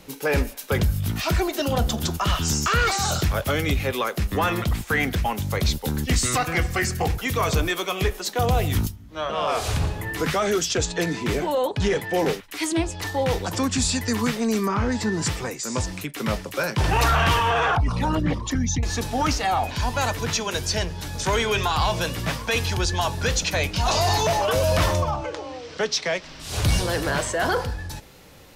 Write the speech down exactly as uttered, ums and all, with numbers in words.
I'm playing big. How come you didn't want to talk to us? Us? I only had like one friend on Facebook. You suck at Facebook. You guys are never going to let this go, are you? No. no. The guy who was just in here... Paul? Yeah, Paul. His name's Paul. I thought you said there weren't any Maoris in this place. They must keep them out the back. You can't have two sets of boys out. How about I put you in a tin, throw you in my oven, and bake you as my bitch cake? Oh! Bitch cake? Hello, Marcel.